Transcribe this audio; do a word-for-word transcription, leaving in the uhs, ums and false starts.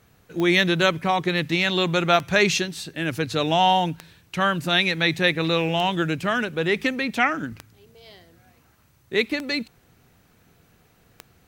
We ended up talking at the end a little bit about patience, and if it's a long-term thing, it may take a little longer to turn it, but it can be turned. Amen. It can be